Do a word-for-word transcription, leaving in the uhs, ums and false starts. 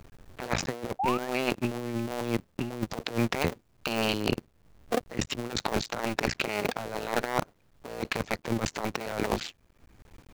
va a ser muy, muy, muy, muy potente y estímulos constantes que a la larga puede que afecten bastante a los